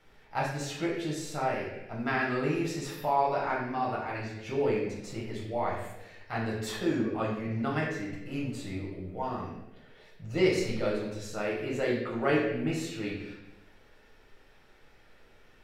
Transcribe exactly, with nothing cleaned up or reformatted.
As the scriptures say, a man leaves his father and mother and is joined to his wife, and the two are united into one. This, he goes on to say, is a great mystery.